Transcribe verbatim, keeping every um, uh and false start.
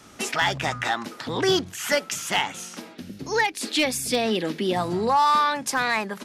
It's like a complete success. Let's just say it'll be a long time before